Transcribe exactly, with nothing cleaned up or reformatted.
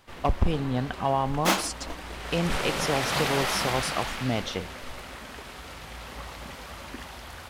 opinion, our most inexhaustible source of magic.